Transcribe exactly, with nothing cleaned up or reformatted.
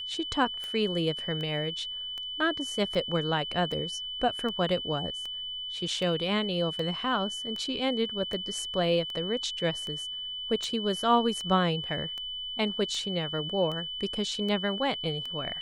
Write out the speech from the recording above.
She talked freely of her marriage, not as if it were like others, but for what it was. She showed Annie over the house, and she ended with a display of the rich dresses which he was always buying her, and which she never wore, because she never went anywhere.